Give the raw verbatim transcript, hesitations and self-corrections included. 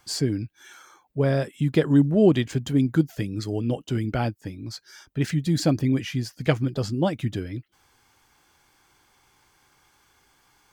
soon, where you get rewarded for doing good things or not doing bad things. But if you do something which is the government doesn't like you doing,